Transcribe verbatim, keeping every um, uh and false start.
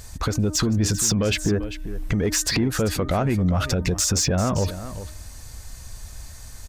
Präsentationen, wie es jetzt zum Beispiel im Extremfall Ferrari gemacht hat letztes Jahr, auf